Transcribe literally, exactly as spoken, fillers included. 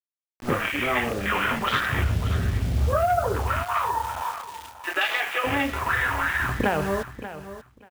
Now what am I doing? Did that guy kill me? No. No.